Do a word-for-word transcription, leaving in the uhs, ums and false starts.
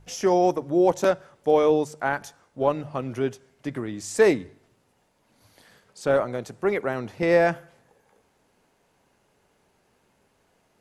sure that water boils at one hundred degrees C. So I'm going to bring it round here.